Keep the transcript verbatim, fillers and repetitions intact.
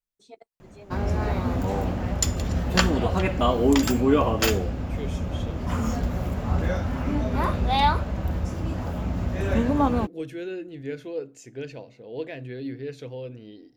就是我都하겠다 어이구 뭐야 하고. 确实是。啊？ 왜요？ 궁금하면我觉得你别说几个小时，我感觉有些时候你